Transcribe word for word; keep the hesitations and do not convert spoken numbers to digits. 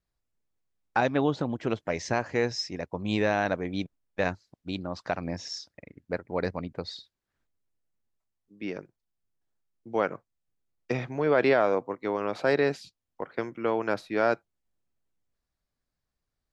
A mí me gustan mucho los paisajes y la comida, la bebida, vinos, carnes, eh, ver lugares bonitos. Bien. Bueno, es muy variado porque Buenos Aires, por ejemplo, una ciudad